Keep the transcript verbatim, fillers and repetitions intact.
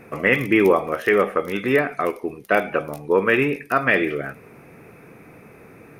Actualment viu amb la seva família al comtat de Montgomery, a Maryland.